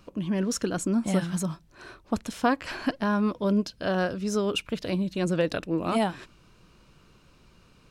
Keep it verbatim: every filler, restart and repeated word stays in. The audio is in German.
nicht mehr losgelassen. Ne? Ja. So, ich war so, what the fuck? Ähm, und äh, wieso spricht eigentlich nicht die ganze Welt darüber? Ja.